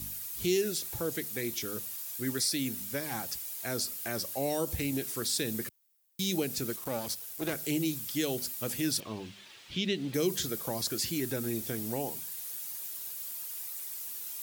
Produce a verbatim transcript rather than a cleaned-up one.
his perfect nature. We receive that as, as our payment for sin, because he went to the cross without any guilt of his own. He didn't go to the cross because he had done anything wrong.